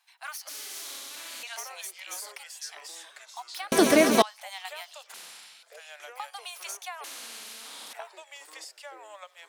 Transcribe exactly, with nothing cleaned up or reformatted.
Lo so che dice. Ho pianto tre volte nella mia vita. Quando mi fischiarono Quando mi fischiarono la mia